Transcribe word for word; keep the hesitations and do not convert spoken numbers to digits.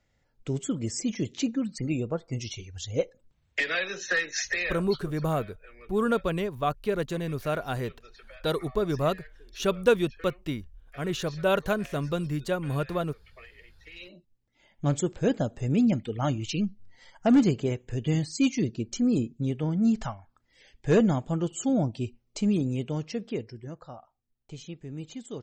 도츠기 시주 चिगुर जिंगे योबार क्योंचु चाहिए बसे प्रमुख विभाग पूर्णपणे वाक्य रचनेनुसार आहेत, तर उपविभाग शब्द व्युत्पत्ती आणि शब्दार्थांसंबंधीच्या महत्त्वानुसार nganzu pöda pöminyam to lang yujing Amerike pöden siju ki timi nidon nitang pöna pando tsuwon ki timi nidon chöpge judyo ka tishi pömi chizo